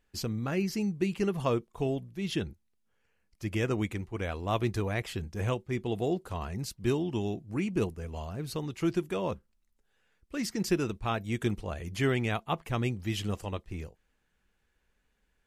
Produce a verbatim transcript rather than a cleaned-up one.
this amazing beacon of hope called Vision. Together we can put our love into action to help people of all kinds build or rebuild their lives on the truth of God. Please consider the part you can play during our upcoming Vision-a-thon appeal.